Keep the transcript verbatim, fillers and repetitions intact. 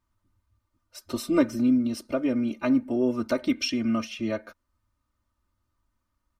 "Stosunek z nim nie sprawia mi ani połowy takiej przyjemności, jak..."